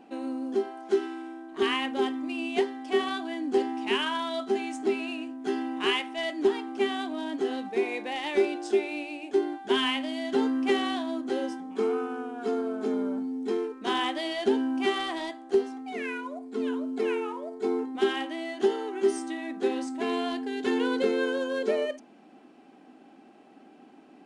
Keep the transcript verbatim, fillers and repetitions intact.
I bought me a cow and the cow pleased me. I fed my cow on the bayberry tree. My little cow goes meow. My little cat goes meow, meow, meow. My little rooster goes cock-a-doodle-doo.